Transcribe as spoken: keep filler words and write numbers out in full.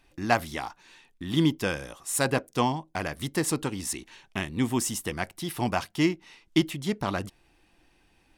Lavia, limiteur s'adaptant à la vitesse autorisée, un nouveau système actif embarqué étudié par la